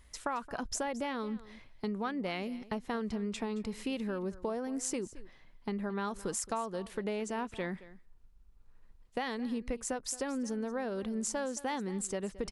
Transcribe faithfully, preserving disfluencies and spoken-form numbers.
frock upside down, and one day I found him trying to feed her with boiling soup, and her mouth was scalded for days after. Then he picks up stones in the road and sows them instead of potatoes.